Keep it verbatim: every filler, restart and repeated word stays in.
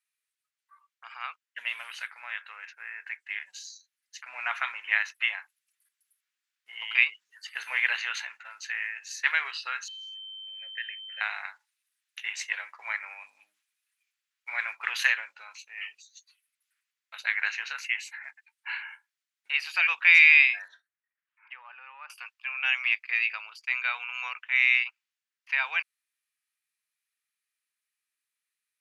Ajá. A mí me gusta como de todo eso de detectives. Es como una familia espía. Y Ok. es, es muy graciosa, entonces sí me gustó. Es una película que hicieron como en un, como en un crucero, entonces, o sea, graciosa sí es. Eso es algo que yo valoro bastante en un anime, que digamos tenga un humor que sea bueno.